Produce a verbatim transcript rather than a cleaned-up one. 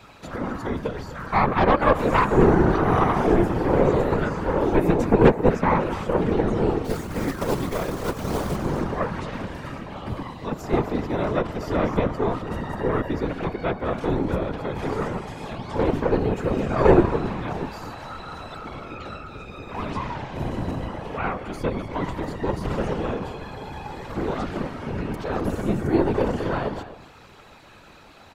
That's what he does. Um, I don't know if that will uh, if it's with this, I'm going to show you. Hope you guys uh, let's see if he's going to let this uh, get to him, or if he's going to pick it back up and uh, turn things around. Wait for the neutral, you know. Wow, just setting a bunch of explosives at the ledge. Cool. Good job. He's really good at the ledge.